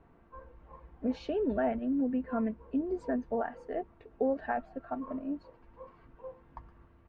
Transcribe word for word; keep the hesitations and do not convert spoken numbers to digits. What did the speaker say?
Machine learning will become an indispensable asset to all types of companies.